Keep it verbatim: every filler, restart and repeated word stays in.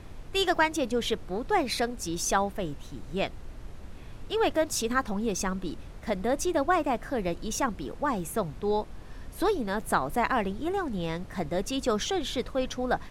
第一个关键就是不断升级消费体验，因为跟其他同业相比，肯德基的外带客人一向比外送多，所以呢，早在二零一六年，肯德基就顺势推出了